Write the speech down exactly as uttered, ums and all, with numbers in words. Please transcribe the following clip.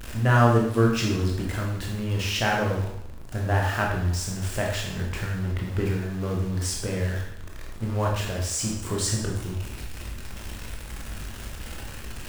Now that virtue has become to me a shadow, and that happiness and affection are turned into bitter and loathing despair, in what should I seek for sympathy?